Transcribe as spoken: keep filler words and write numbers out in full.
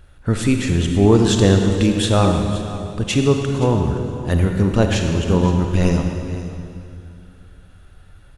Her features bore the stamp of deep sorrows, but she looked calmer, and her complexion was no longer pale.